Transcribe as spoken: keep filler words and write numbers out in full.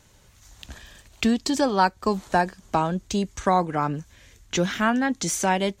Due to the lack of bug bounty program, Johanna decided